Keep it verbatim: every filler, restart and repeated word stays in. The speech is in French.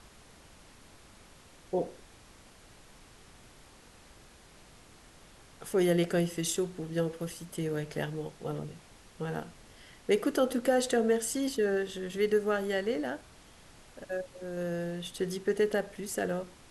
Bon, faut y aller quand il fait chaud pour bien en profiter, ouais, clairement. Ouais, ouais. Voilà. Mais écoute, en tout cas, je te remercie. Je, je, je vais devoir y aller là. Euh, je te dis peut-être à plus alors.